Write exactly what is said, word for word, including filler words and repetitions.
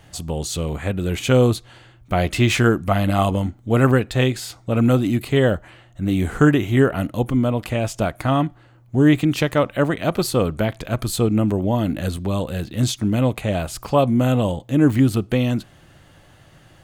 possible. So head to their shows, buy a t-shirt, buy an album, whatever it takes. Let them know that you care and that you heard it here on open metal cast dot com, where you can check out every episode back to episode number one, as well as instrumental casts, club metal, interviews with bands,